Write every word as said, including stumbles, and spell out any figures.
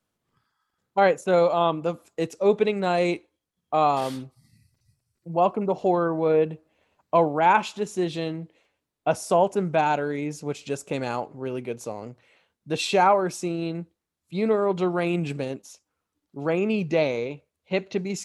All right, so um, the it's opening night. Um, welcome to Horrorwood. A Rash Decision, Assault and Batteries, which just came out, really good song. The Shower Scene, Funeral Derangements, Rainy Day, Hip to Be